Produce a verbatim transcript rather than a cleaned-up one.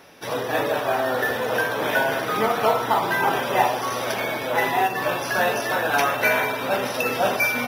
Don't come, yeah. And let's say, let's, let's